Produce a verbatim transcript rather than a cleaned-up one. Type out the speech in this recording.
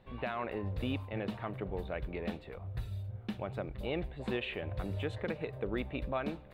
down as deep and as comfortable as I can get into. Once I'm in position, I'm just gonna hit the repeat button